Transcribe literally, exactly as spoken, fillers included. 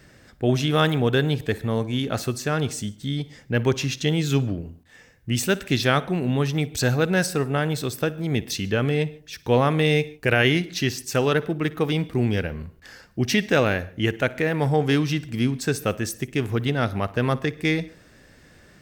používání moderních technologií a sociálních sítí nebo čištění zubů. Výsledky žákům umožní přehledné srovnání s ostatními třídami, školami, kraji či s celorepublikovým průměrem. Učitelé je také mohou využít k výuce statistiky v hodinách matematiky,